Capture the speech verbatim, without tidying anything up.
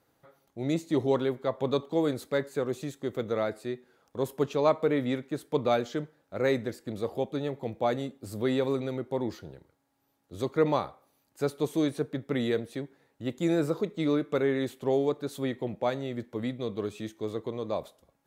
У місті Горлівка податкова інспекція Російської Федерації розпочала перевірки з подальшим рейдерським захопленням компаній з виявленими порушеннями. Зокрема, це стосується підприємців, які не захотіли перереєстровувати свої компанії відповідно до російського законодавства.